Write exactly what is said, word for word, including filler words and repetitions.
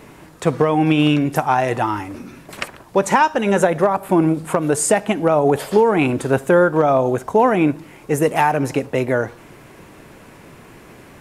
to bromine to iodine. What's happening as I drop from, from the second row with fluorine to the third row with chlorine is that atoms get bigger